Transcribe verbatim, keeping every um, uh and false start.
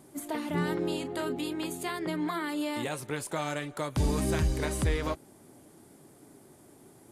В інстаграмі тобі місця немає. Я збрив скоренько вуса, красиво